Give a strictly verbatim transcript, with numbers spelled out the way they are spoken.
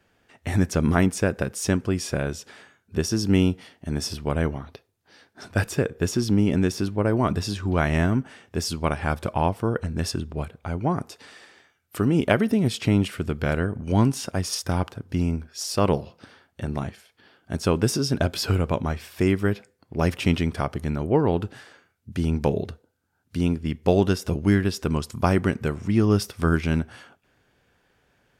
And it's a mindset that simply says, this is me and this is what I want. That's it. This is me and this is what I want. This is who I am. This is what I have to offer. And this is what I want. For me, everything has changed for the better once I stopped being subtle in life. And so this is an episode about my favorite life-changing topic in the world, being bold. Being the boldest, the weirdest, the most vibrant, the realest version